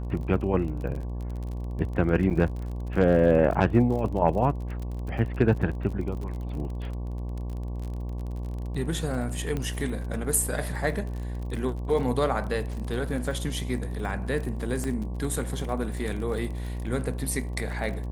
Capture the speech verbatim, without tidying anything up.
نكتب جدول التمارين ده. فعايزين نقعد مع بعض بحيث كده ترتب لي جدول مظبوط. يا باشا مفيش اي مشكله، انا بس اخر حاجه اللي هو موضوع العدات. انت دلوقتي ما ينفعش تمشي كده، العدات انت لازم توصل الفشل العضلي فيها، اللي هو ايه، اللي هو انت بتمسك حاجه